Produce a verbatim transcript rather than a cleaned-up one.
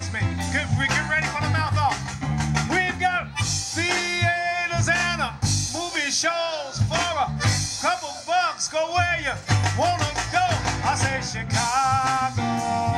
Good, we get ready for the mouth off. We've got theaters and uh, movie shows for a couple bucks. Go where you wanna go. I say Chicago.